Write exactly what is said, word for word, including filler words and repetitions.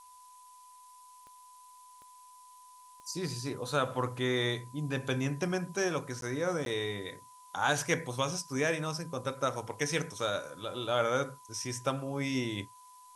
Sí, sí, sí, o sea, porque independientemente de lo que se diga de, ah, es que pues vas a estudiar y no vas a encontrar trabajo, porque es cierto, o sea, la, la verdad sí está muy,